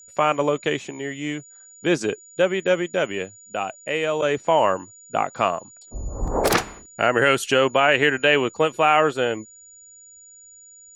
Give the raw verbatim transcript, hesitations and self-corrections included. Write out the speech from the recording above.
Find a location near you. Visit w w w dot a l a farm dot com. I'm your host, Joe Byatt, here today with Clint Flowers and